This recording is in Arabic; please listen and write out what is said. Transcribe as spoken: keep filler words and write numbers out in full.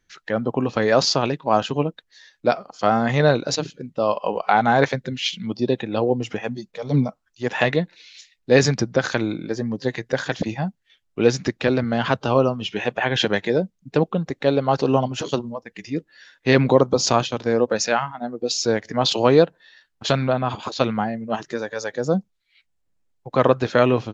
في الكلام ده كله فيأثر عليك وعلى شغلك. لا، فهنا للاسف انت، أو انا عارف انت مش مديرك اللي هو مش بيحب يتكلم، لا دي حاجه لازم تتدخل، لازم مديرك يتدخل فيها، ولازم تتكلم معاه. حتى هو لو مش بيحب حاجه شبه كده، انت ممكن تتكلم معاه تقول له انا مش هاخد من وقتك كتير، هي مجرد بس عشر دقايق ربع ساعه، هنعمل بس اجتماع صغير عشان انا حصل معايا من واحد كذا كذا كذا، وكان رد فعله في